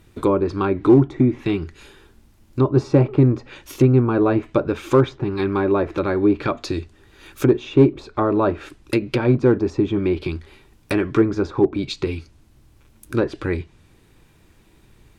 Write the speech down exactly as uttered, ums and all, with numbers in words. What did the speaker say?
God is my go-to thing. Not the second thing in my life, but the first thing in my life that I wake up to. For it shapes our life, it guides our decision making, and it brings us hope each day. Let's pray.